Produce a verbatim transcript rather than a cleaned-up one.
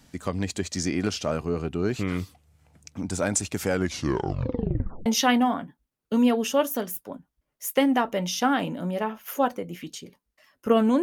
Die kommt nicht durch diese Edelstahlröhre durch. Hm. Und das einzig Gefährliche... În Shine On. Îmi e ușor să-l spun. Stand Up and Shine îmi era foarte dificil. Pronunț